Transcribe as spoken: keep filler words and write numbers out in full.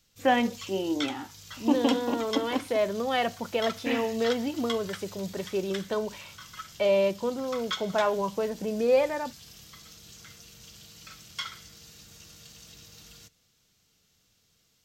Santinha. Não, não é sério, não era, porque ela tinha os meus irmãos, assim, como preferido. Então, é, quando comprava alguma coisa, primeiro era...